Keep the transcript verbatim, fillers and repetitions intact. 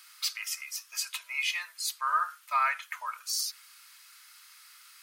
species is a Tunisian spur-thighed tortoise.